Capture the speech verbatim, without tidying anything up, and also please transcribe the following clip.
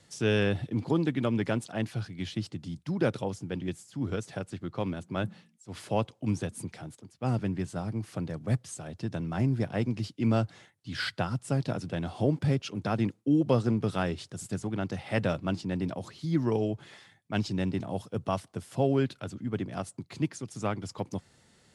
Das ist äh, im Grunde genommen eine ganz einfache Geschichte, die du da draußen, wenn du jetzt zuhörst, herzlich willkommen erstmal, sofort umsetzen kannst. Und zwar, wenn wir sagen von der Webseite, dann meinen wir eigentlich immer die Startseite, also deine Homepage und da den oberen Bereich. Das ist der sogenannte Header. Manche nennen den auch Hero, manche nennen den auch Above the Fold, also über dem ersten Knick sozusagen. Das kommt noch